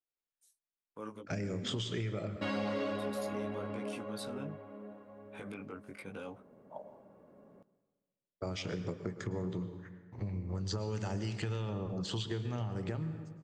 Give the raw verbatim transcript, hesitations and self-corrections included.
برجر. ايوه، بصوص ايه بقى؟ صوص ايه؟ باربيكيو مثلا. بحب الباربيكيو ده أوي. بعشق الباربيكيو برضه. مم، ونزود عليه كده صوص جبنة على جنب.